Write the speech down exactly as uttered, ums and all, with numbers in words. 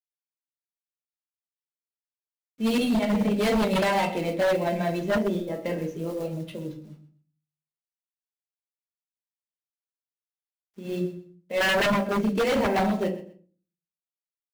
Sí, ya si te quieres venir a Querétaro igual me avisas y ya te recibo con mucho gusto. Sí, pero bueno, pues si quieres hablamos de